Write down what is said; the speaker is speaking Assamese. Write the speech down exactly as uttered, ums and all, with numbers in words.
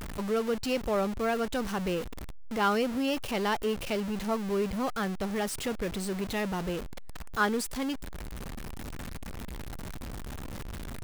অগ্ৰগতিয়ে পৰম্পৰাগতভাৱে গাঁৱে ভূঞে খেলা এই খেলবিধক বৈধ আন্তঃৰাষ্ট্ৰীয় প্ৰতিযোগিতাৰ বাবে আনুষ্ঠানিক